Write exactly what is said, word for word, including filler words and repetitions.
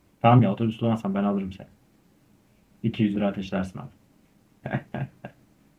Tamam ya, otobüs duramazsan ben alırım seni. iki yüz lira ateşlersin abi.